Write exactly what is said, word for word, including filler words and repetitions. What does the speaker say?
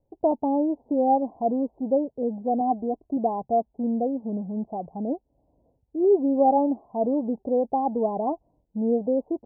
तपाईँ सेयरहरू सिधै एकजना व्यक्तिबाट किन्दै हुनुहुन्छ भने यी विवरणहरू विक्रेताद्वारा निर्देशित